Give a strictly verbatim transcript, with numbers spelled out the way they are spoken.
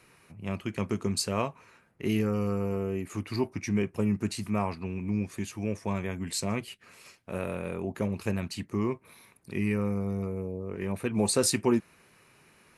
Il y a un truc un peu comme ça. Et euh, il faut toujours que tu mets- prennes une petite marge. Donc nous, on fait souvent fois un virgule cinq, euh, au cas où on traîne un petit peu. Et, euh, et en fait, bon, ça c'est pour les